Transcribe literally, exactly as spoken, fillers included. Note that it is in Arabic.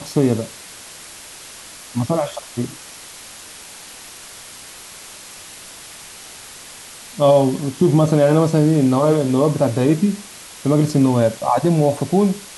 شخصية بقى. مصالح الشخصية. اه وتشوف مثلا، يعني انا مثلا ايه، النواب النواب بتاع دايرتي في مجلس النواب قاعدين موافقون